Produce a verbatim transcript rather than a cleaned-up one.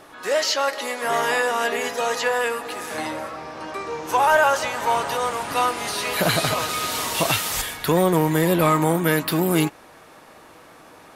Deixa que minha realidade é eu que vivo. Várias em volta eu nunca me sinto sozinho. Tô no melhor momento em